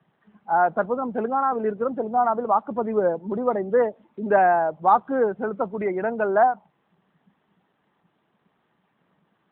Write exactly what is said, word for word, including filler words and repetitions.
தற்போது நாம் தெலுங்கானாவில் இருக்கிறோம். தெலுங்கானாவில் வாக்குப்பதிவு முடிவடைந்து இந்த வாக்கு செலுத்தக்கூடிய இடங்கள்ல